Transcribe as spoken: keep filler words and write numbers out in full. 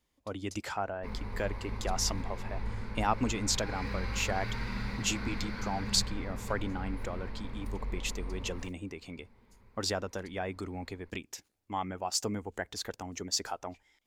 اور یہ دکھا رہا ہے کہ کر کے کیا سمبھو ہے. یا آپ مجھے انسٹاگرام پر chat G P T prompts کی فورٹی نائن ڈالر کی ای بک بیچتے ہوئے جلدی نہیں دیکھیں گے. اور زیادہ تر یائی گروؤں کے وپریت ماں میں واستو میں وہ پریکٹس کرتا ہوں جو میں سکھاتا ہوں.